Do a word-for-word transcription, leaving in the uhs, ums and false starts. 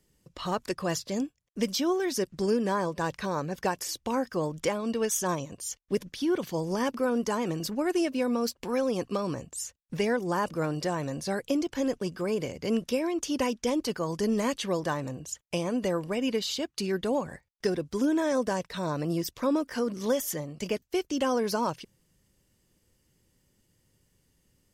Pop the question? The jewelers at Blue Nile dot com have got sparkle down to a science with beautiful lab-grown diamonds worthy of your most brilliant moments. Their lab-grown diamonds are independently graded and guaranteed identical to natural diamonds, and they're ready to ship to your door. Go to Blue Nile dot com and use promo code LISTEN to get fifty dollars off.